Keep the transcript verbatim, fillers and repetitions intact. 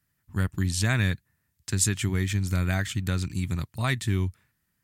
represent it to situations that it actually doesn't even apply to,